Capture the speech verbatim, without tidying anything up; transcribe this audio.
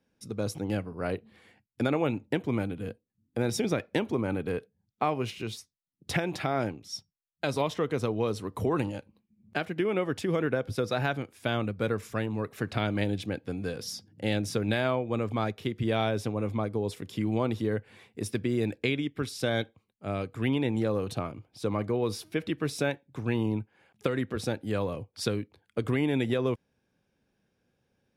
is the best thing ever, right? And then I went and implemented it. And then as soon as I implemented it, I was just ten times as awestruck as I was recording it. After doing over two hundred episodes, I haven't found a better framework for time management than this. And so now one of my K P Is and one of my goals for Q one here is to be an eighty percent uh, green and yellow time. So my goal is fifty percent green, thirty percent yellow. So a green and a yellow